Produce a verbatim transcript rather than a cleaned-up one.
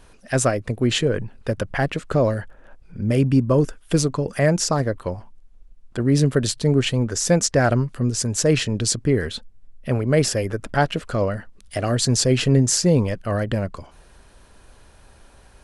as I think we should, that the patch of color may be both physical and psychical, the reason for distinguishing the sense datum from the sensation disappears, and we may say that the patch of color and our sensation in seeing it are identical.